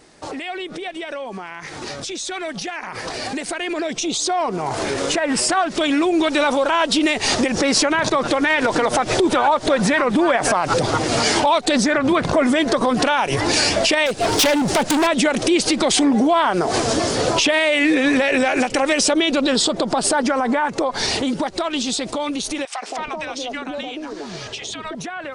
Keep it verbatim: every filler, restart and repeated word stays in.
Le Olimpiadi a Roma ci sono già, le faremo noi, ci sono. C'è il salto in lungo della voragine del pensionato Ottonello che lo fa tutto, otto e zero due ha fatto, otto e zero due col vento contrario. C'è il pattinaggio artistico sul guano, c'è l'attraversamento del sottopassaggio allagato in quattordici secondi stile farfalla della signora Lina. Ci sono già le